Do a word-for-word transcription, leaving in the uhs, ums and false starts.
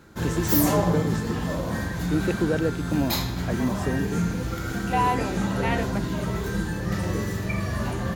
Que sí, señor doctor, este, tiene que jugarle aquí como al inocente. Claro, claro.